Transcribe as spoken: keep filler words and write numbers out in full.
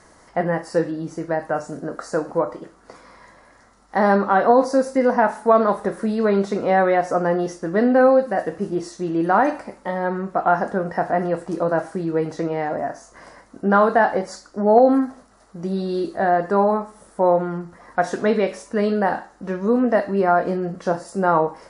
and that's so the Easy Red doesn't look so grotty. Um, I also still have one of the free ranging areas underneath the window that the piggies really like, um, but I don't have any of the other free ranging areas. Now that it's warm, the uh, door from... I should maybe explain that the room that we are in just now